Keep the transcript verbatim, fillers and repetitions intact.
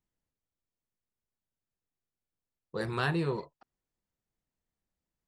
Pues Mario,